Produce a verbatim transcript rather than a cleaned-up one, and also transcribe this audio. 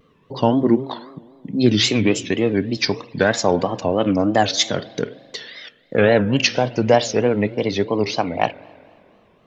Okan Buruk gelişim gösteriyor ve birçok ders aldığı hatalarından ders çıkarttı. Ve bu çıkarttığı derslere örnek verecek olursam eğer,